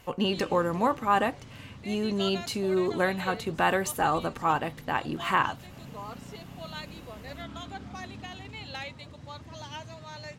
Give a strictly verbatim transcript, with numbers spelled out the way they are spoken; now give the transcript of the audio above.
don't need to order more product. You need to learn how to better sell the product that you have.